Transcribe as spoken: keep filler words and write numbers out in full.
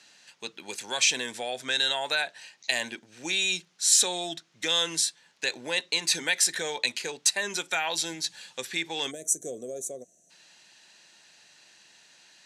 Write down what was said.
with with Russian involvement and all that, and we sold guns that went into Mexico and killed tens of thousands of people in Mexico. Nobody's talking.